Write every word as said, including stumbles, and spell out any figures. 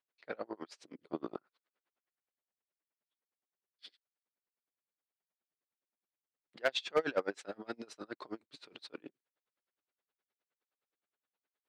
Kıramamışsın bunu. Ya şöyle mesela ben de sana komik bir soru sorayım.